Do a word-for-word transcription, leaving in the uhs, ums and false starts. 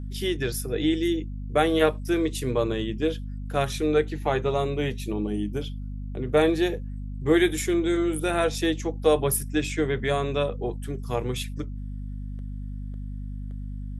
iyidir Sıla. İyiliği ben yaptığım için bana iyidir. Karşımdaki faydalandığı için ona iyidir. Hani bence böyle düşündüğümüzde her şey çok daha basitleşiyor ve bir anda o tüm karmaşıklık